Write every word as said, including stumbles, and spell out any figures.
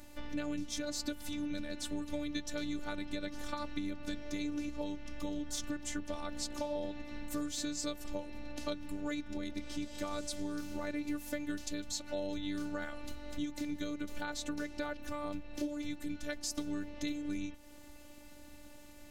Now in just a few minutes, we're going to tell you how to get a copy of the Daily Hope Gold Scripture Box called Verses of Hope, a great way to keep God's Word right at your fingertips all year round. You can go to pastor rick dot com or you can text the word daily